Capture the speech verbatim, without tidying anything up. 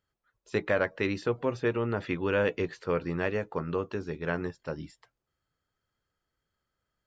Se caracterizó por ser una figura extraordinaria con dotes de gran estadista.